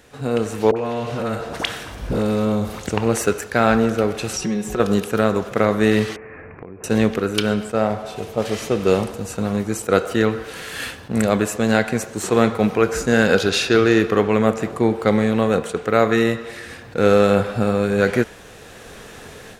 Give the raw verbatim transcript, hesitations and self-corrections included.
Zvolal tohle setkání za účastí ministra vnitra a dopravy, policejního prezidenta, šéfa Č S D, ten se nám někdy ztratil, aby jsme nějakým způsobem komplexně řešili problematiku kamionové přepravy. Jak je